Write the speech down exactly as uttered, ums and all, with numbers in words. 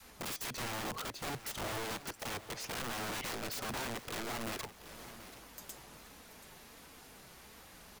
Действительно, мы хотим, чтобы было такое послание, чтобы собрали по всему миру.